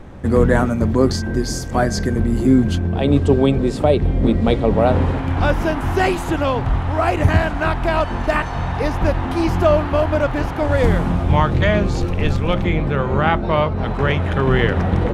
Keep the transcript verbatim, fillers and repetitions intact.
To go down in the books, this fight's going to be huge. I need to win this fight with Mike Alvarado. A sensational right-hand knockout. That is the keystone moment of his career. Marquez is looking to wrap up a great career.